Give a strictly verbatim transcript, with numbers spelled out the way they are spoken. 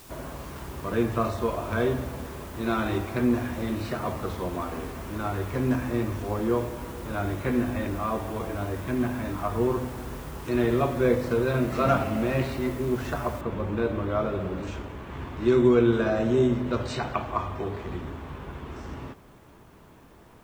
fariintaasoo ahayd inaanay ka naxayn shacabka Soomaaliyeed inaanay ka naxayn hooyo inaanay ka naxayn aabbo inaanay ka naxayn caruur inay la beegsadeen qarax meeshii uu shacabka badneed magaalada Muqdisho iyagoo laayay dad shacab ah oo kaliya